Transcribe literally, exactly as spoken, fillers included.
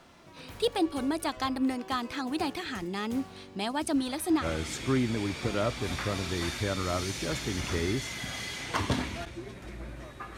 ที่เป็นผลมาจากการดำเนินการทางวินัยทหารนั้นแม้ว่าจะมีลักษณะ screen that we put up in front of the counter router just in case